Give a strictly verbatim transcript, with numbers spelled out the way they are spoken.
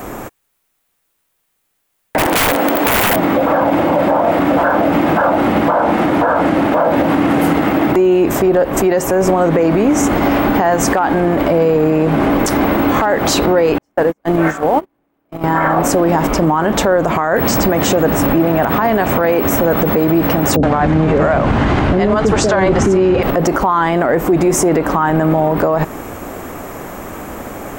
The fetuses, one of the babies, has gotten a heart rate that is unusual, and so we have to monitor the heart to make sure that it's beating at a high enough rate so that the baby can survive in utero. And once we're starting to see a decline, or if we do see a decline, then we'll go ahead